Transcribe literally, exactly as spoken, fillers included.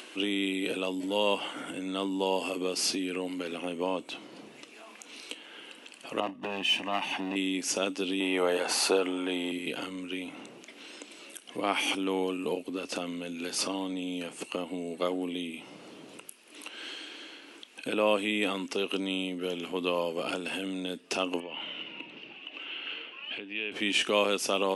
أمري إلى الله إن الله بصير بالعباد رب اشرح لي صدري ويسر لي أمري واحلل عقدة من لساني يفقه قولي إلهي أنطقني بالهدى و الهمني التقوى. هدیه پیشگاه سرا